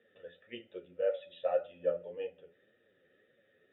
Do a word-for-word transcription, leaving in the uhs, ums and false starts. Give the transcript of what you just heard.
Ha scritto diversi saggi di argomento.